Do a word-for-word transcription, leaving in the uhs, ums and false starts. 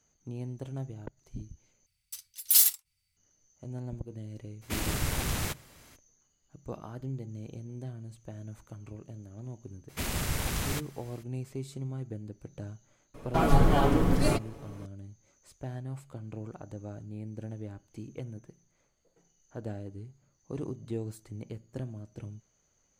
നിയന്ത്രണ വ്യാപ്തി. എന്നാൽ നമുക്ക് നേരെ അപ്പോൾ ആദ്യം തന്നെ എന്താണ് സ്പാൻ ഓഫ് കൺട്രോൾ എന്നാണ് നോക്കുന്നത്. ഒരു ഓർഗനൈസേഷനുമായി ബന്ധപ്പെട്ട ഒന്നാണ് സ്പാൻ ഓഫ് കൺട്രോൾ അഥവാ നിയന്ത്രണ വ്യാപ്തി എന്നത്. അതായത് ഒരു ഉദ്യോഗസ്ഥന് എത്രമാത്രം